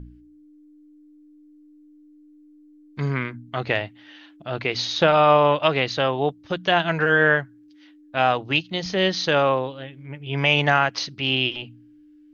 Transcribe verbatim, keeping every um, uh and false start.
Mm-hmm. Okay. Okay. So okay. So we'll put that under uh, weaknesses. So uh, you may not be